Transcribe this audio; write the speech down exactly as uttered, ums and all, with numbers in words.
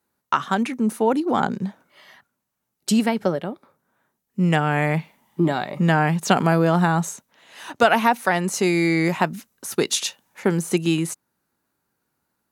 one hundred forty-one. Do you vape a little? No. No. No, it's not my wheelhouse. But I have friends who have switched from ciggies.